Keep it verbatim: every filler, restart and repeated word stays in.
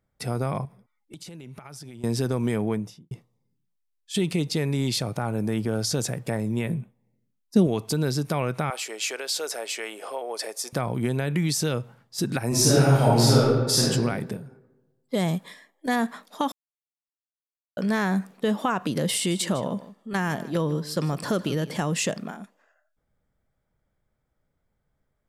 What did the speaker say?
调到一千零八十个颜色都没有问题，所以可以建立小大人的一个色彩概念。这我真的是到了大学学了色彩学以后，我才知道原来绿色是蓝色和红色生出来的。对，那画那对画笔的需求，那有什么特别的挑选吗？